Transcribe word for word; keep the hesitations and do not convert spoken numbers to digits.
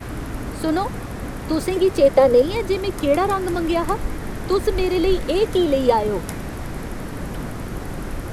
सुनो, तुसें गी चेता नेईं ऐ जे में केह्ड़ा रंग मंगेआ हा? तुस मेरे लेई एह् की लेई आए ओ?